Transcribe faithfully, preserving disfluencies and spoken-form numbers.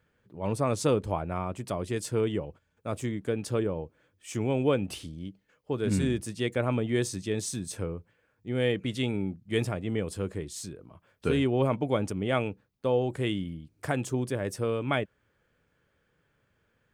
网络上的社团啊，去找一些车友，那去跟车友询问问题，或者是直接跟他们约时间试车、嗯，因为毕竟原厂已经没有车可以试了嘛，所以我想不管怎么样都可以看出这台车卖。